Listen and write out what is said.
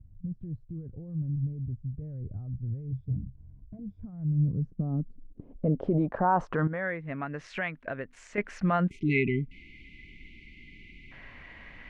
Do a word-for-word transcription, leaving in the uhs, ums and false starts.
Mister Stuart Ormond made this very observation, and charming it was thought, and Kitty Craster married him on the strength of it six months later.